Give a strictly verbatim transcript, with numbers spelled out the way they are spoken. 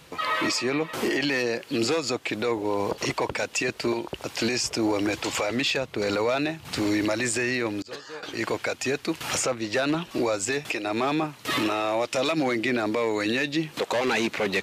Isiolo. Ile mzozo kidogo iko kati yetu, at least wametufahamisha tuelewane, tuimalize hiyo mzozo iko kati yetu, hasa vijana, wazee, kina mama na wataalamu wengine ambao wenyeji. Tukaona hii project